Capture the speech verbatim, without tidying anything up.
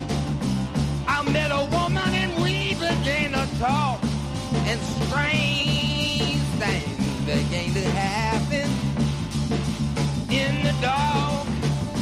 I met a woman and we began to talk, and strange things began to happen in the dark.